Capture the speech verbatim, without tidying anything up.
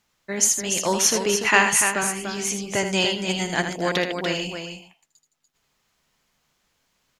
Errors may also be passed by using the name in an unordered way.